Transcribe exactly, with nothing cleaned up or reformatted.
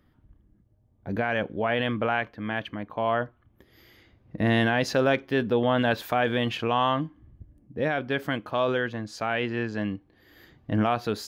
I got it white and black to match my car. And I selected the one that's five inch long. They have different colors and sizes and, and lots of